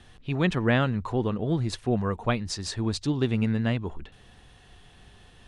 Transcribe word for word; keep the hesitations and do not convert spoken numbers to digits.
He went around and called on all his former acquaintances who were still living in the neighborhood.